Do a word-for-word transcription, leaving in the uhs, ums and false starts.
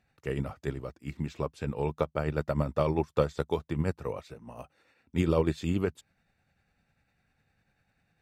keinahtelivat ihmislapsen olkapäillä tämän tallustaessa kohti metroasemaa. Niillä oli siivet